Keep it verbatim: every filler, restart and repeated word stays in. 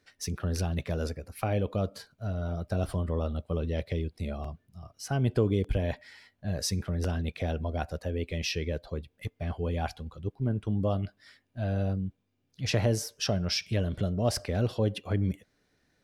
szinkronizálni kell ezeket a fájlokat, a telefonról annak valahogy el kell jutni a, a számítógépre, szinkronizálni kell magát a tevékenységet, hogy éppen hol jártunk a dokumentumban, és ehhez sajnos jelen pillanatban az kell, hogy, hogy